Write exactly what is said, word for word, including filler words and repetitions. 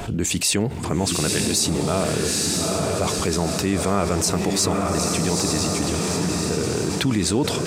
de fiction, vraiment ce qu'on appelle le cinéma, euh, va représenter vingt à vingt-cinq pour cent des étudiantes et des étudiants. Euh, tous les autres